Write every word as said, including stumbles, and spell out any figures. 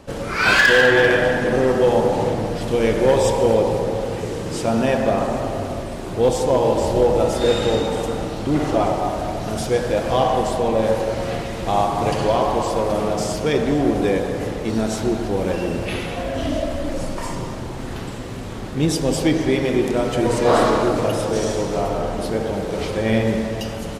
A to je prvo što je Gospod sa neba poslao svoga Svetog Duha na svete apostole, a preko apostola na sve ljude i na svu tvorevinu. Mi smo svi primili, braćo i sestre, Duha Svetoga u svetom krštenju.